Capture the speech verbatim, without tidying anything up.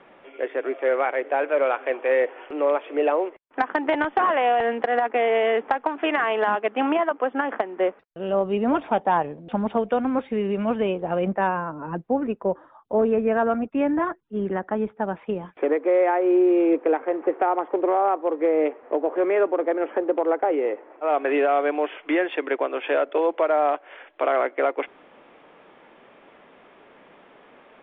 el servicio de barra y tal, pero la gente no lo asimila aún. La gente no sale, entre la que está confinada y la que tiene miedo, pues no hay gente. Lo vivimos fatal. Somos autónomos y vivimos de la venta al público. Hoy he llegado a mi tienda y la calle está vacía. Se ve que hay que la gente está más controlada porque o cogió miedo porque hay menos gente por la calle. La medida la vemos bien siempre y cuando sea todo para, para que la cosa